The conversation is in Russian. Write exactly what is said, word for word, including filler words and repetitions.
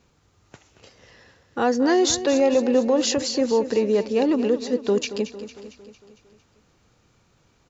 А знаешь, что я люблю больше всего? Привет, я люблю цветочки.